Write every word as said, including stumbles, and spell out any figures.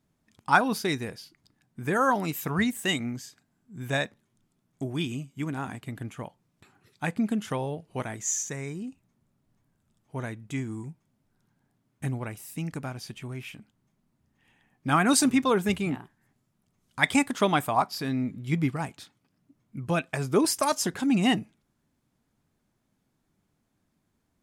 I will say this. There are only three things that we, you and I, can control. I can control what I say, what I do, and what I think about a situation. Now, I know some people are thinking, yeah. I can't control my thoughts, and you'd be right. But as those thoughts are coming in,